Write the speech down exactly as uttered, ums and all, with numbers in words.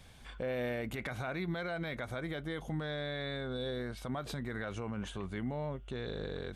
Ε, και καθαρή ημέρα, ναι, καθαρή, γιατί έχουμε, ε, σταμάτησαν και εργαζόμενοι στο Δήμο και